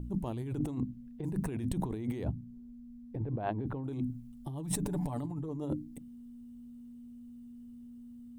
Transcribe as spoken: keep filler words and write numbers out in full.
പലയിടത്തും എൻ്റെ ക്രെഡിറ്റ് കുറയുകയാണ്. എൻ്റെ ബാങ്ക് അക്കൗണ്ടിൽ ആവശ്യത്തിന് പണമുണ്ടോ എന്ന്